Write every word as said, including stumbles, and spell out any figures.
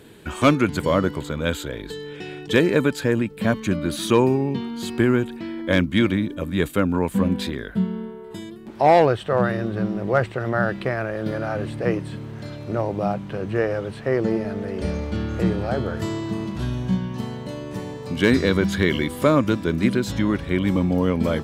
Hundreds of articles and essays, J. Evetts Haley captured the soul, spirit, and beauty of the ephemeral frontier. All historians in Western Americana in the United States know about uh, J. Evetts Haley and the Haley Library. J. Evetts Haley founded the Nita Stewart Haley Memorial Library.